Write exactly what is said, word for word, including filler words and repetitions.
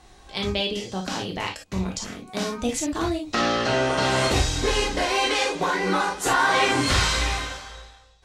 and maybe they'll call you back one more time. And thanks for calling. Me, baby, one more time.